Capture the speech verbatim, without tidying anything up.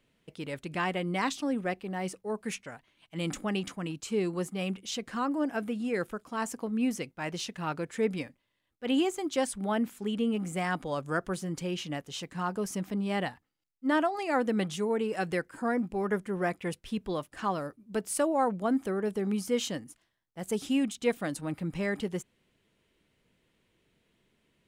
to guide a nationally recognized orchestra, and in twenty twenty-two was named Chicagoan of the Year for Classical Music by the Chicago Tribune. But he isn't just one fleeting example of representation at the Chicago Sinfonietta. Not only are the majority of their current board of directors people of color, but so are one-third of their musicians. That's a huge difference when compared to the